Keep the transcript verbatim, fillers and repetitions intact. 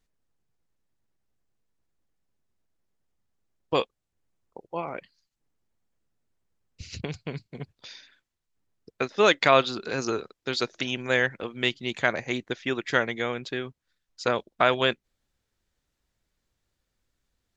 But why? I feel like college has a there's a theme there of making you kind of hate the field they're trying to go into. So I went